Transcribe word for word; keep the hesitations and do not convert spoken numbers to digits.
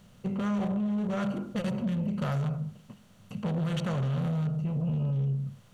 ir para algum lugar aqui perto mesmo de casa, tipo algum restaurante, algum